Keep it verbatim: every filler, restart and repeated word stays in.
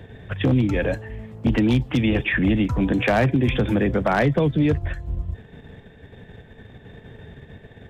funktionieren. In der Mitte wird es schwierig. Und entscheidend ist, dass man eben weiss als Wirt,